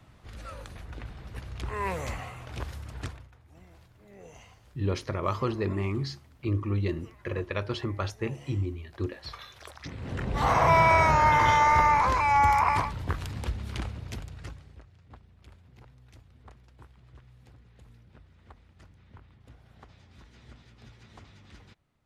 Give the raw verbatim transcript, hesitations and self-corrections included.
Los trabajos de Mengs incluyen retratos en pastel y miniaturas.